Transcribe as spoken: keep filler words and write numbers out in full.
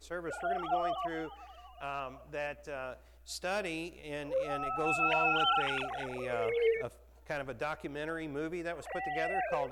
service, we're going to be going through um, that uh, study, and, and it goes along with a, a, uh, a kind of a documentary movie that was put together called